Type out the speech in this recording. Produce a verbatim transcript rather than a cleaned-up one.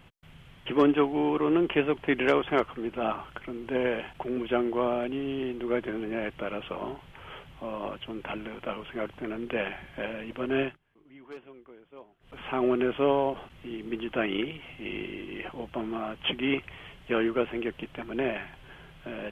기본적으로는 계속되리라고 생각합니다. 그런데 국무장관이 누가 되느냐에 따라서 어, 좀 다르다고 생각되는데 에, 이번에 의회 선거에서 상원에서 이 민주당이 이 오바마 측이 여유가 생겼기 때문에 에,